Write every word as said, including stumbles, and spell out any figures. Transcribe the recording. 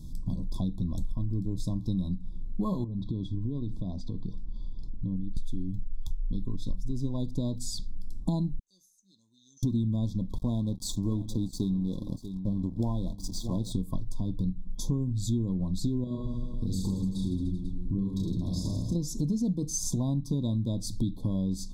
kind of type in like one hundred or something, and whoa, and it goes really fast. Okay, no need to make ourselves dizzy like that. And if, you know, we usually imagine a planet rotating uh, on the y-axis, right? So if I type in turn zero one zero, it's going to rotate nice like this. It is a bit slanted, and that's because